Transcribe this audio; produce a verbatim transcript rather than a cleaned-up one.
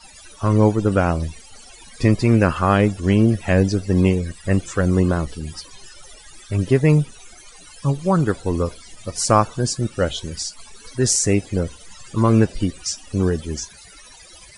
hung over the valley, tinting the high green heads of the near and friendly mountains, and giving a wonderful look of softness and freshness to this safe nook among the peaks and ridges.